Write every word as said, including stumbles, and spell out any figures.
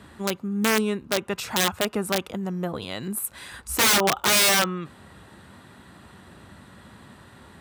like million, like the traffic is like in the millions. So um